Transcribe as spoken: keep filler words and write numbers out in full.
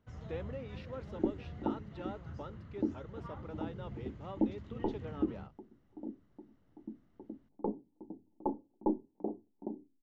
તેમણે ઈશ્વર સમક્ષ નાત-જાત, પંથ કે ધર્મ સંપ્રદાયના ભેદભાવને તુચ્છ ગણાવ્યા.